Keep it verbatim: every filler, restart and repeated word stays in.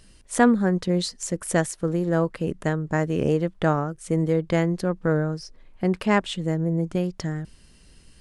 Some hunters successfully locate them by the aid of dogs in their dens or burrows and capture them in the daytime.